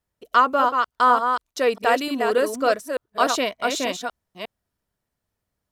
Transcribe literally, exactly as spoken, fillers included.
आबा आ चैताली मोरजकर अशें अशें